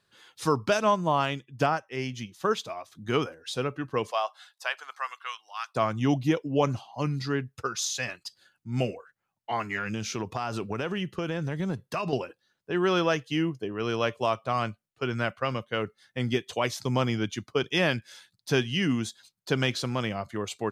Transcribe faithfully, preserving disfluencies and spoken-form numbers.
for bet online dot a g. First off, go there, set up your profile, type in the promo code Locked On. You'll get one hundred percent more on your initial deposit. Whatever you put in, they're going to double it. They really like you. They really like Locked On. Put in that promo code and get twice the money that you put in to use to make some money off your sports